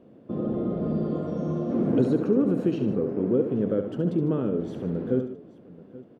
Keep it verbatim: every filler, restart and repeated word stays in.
As the crew of a fishing boat were working about twenty miles from the coast,